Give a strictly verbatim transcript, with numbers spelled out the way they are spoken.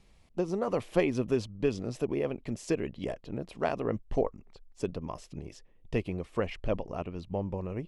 "There's another phase of this business that we haven't considered yet, and it's rather important," said Demosthenes, taking a fresh pebble out of his bonbonnerie.